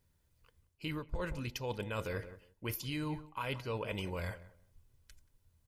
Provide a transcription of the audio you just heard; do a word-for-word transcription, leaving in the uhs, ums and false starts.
He reportedly told another, With you, I'd go anywhere.